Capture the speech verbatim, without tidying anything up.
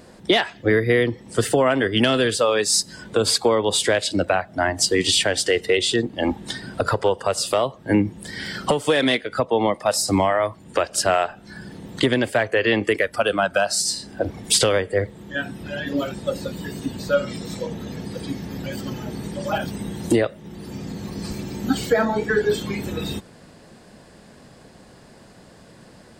Yeah, we were here for four under. You know, there's always those scoreable stretch in the back nine, so you just try to stay patient, and a couple of putts fell. And hopefully I make a couple more putts tomorrow, but uh, given the fact that I didn't think I putted my best, I'm still right there. Yeah, I know you wanted to put some fifty, seventy this whole but you missed one on the last. Yep. Is family here this week?